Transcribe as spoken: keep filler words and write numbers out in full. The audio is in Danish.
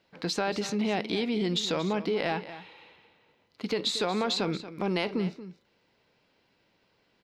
Og så er det sådan her, evighedens sommer, det er, det er den sommer, som, hvor natten